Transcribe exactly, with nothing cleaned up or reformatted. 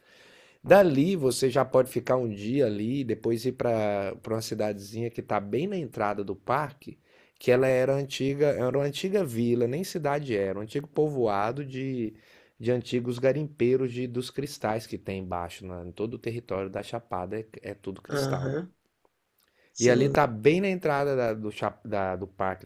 Dali você já pode ficar um dia ali, depois ir para para uma cidadezinha que está bem na entrada do parque, que ela era antiga, era uma antiga vila, nem cidade era, um antigo povoado de, de antigos garimpeiros de, dos cristais que tem embaixo, na- em todo o território da Chapada é, é tudo cristal. Aham. E ali Sim. tá bem na entrada da- do, cha- da- do parque